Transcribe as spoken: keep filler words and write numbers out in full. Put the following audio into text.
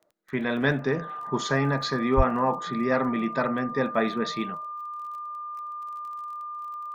Finalmente, Husayn accedió a no auxiliar militarmente al país vecino.